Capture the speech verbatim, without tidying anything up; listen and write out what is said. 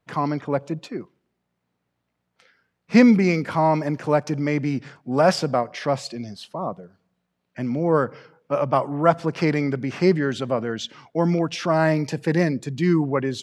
calm and collected too. Him being calm and collected may be less about trust in his Father and more about replicating the behaviors of others, or more trying to fit in, to do what is